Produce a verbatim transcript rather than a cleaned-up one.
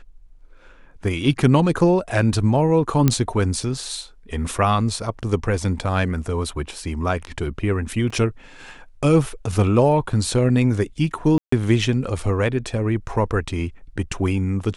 The economical and moral consequences in France up to the present time, and those which seem likely to appear in future, of the law concerning the equal division of hereditary property between the